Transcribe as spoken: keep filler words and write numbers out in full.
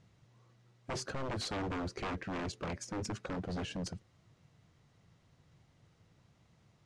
This kind of songbow is characterized by extensive compositions of